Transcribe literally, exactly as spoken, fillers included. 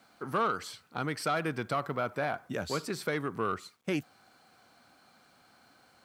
verse. I'm excited to talk about that. Yes. What's his favorite verse? Hey,